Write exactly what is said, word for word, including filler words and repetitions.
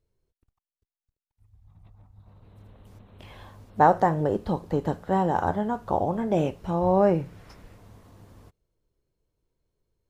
Bảo tàng mỹ thuật thì thật ra là ở đó nó cổ nó đẹp thôi.